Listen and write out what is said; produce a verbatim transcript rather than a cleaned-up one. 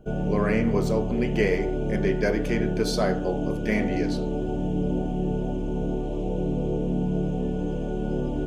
Lorraine was openly gay and a dedicated disciple of dandyism.